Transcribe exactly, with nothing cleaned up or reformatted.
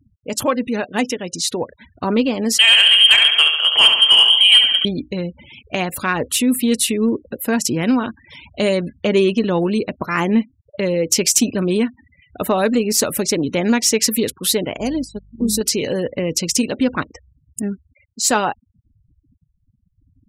Jeg tror, det bliver rigtig, rigtig stort. Og om ikke andet, vi øh, er fra tyve fireogtyve, første januar, øh, er det ikke lovligt at brænde øh, tekstiler mere. Og for øjeblikket, så for eksempel i Danmark, seksogfirs procent af alle udsorterede øh, tekstiler bliver brændt. Ja. Så